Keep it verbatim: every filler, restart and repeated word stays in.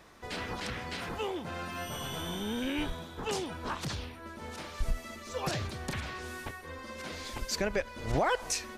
It's gonna be... What?